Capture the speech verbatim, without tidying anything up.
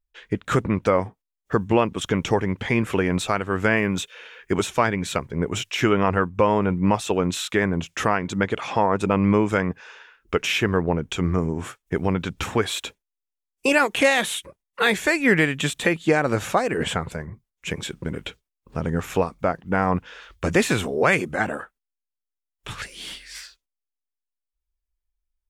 It couldn't, though. Her blood was contorting painfully inside of her veins. It was fighting something that was chewing on her bone and muscle and skin and trying to make it hard and unmoving. But Shimmer wanted to move. It wanted to twist. You know, Cass, I figured it'd just take you out of the fight or something, Jinx admitted, letting her flop back down. But this is way better. Please.